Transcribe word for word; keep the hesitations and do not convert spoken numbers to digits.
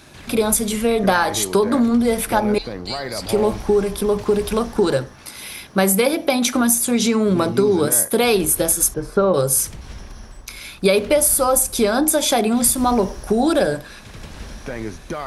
criança de verdade. Todo mundo ia ficar, meu Deus, que loucura, que loucura, que loucura. Mas de repente começa a surgir uma, duas, três dessas pessoas. E aí pessoas que antes achariam isso uma loucura